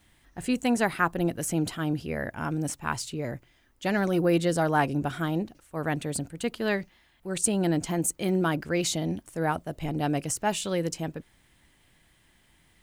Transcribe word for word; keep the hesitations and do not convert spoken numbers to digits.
A few things are happening at the same time here um, in this past year. Generally, wages are lagging behind for renters in particular. We're seeing an intense in-migration throughout the pandemic, especially the Tampa